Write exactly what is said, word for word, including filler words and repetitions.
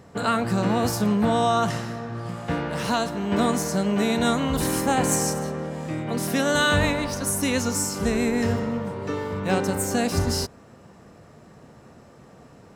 Anker oss som må halten uns an ihnen fest. Und vielleicht ist dieses Leben ja tatsächlich